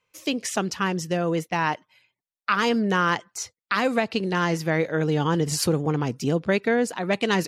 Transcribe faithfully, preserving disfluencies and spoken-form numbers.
think sometimes though, is that I'm not, I recognize very early on, and this is sort of one of my deal breakers. I recognize